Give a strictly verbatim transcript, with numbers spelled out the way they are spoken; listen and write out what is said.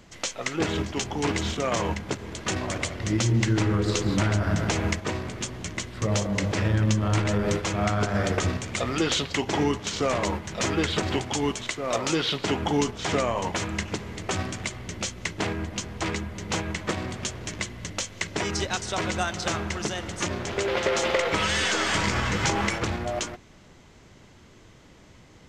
and listen to good sound. A dangerous man from M I five. And listen to good sound. And listen to good sound. And listen to good sound. D J Extravaganza presents.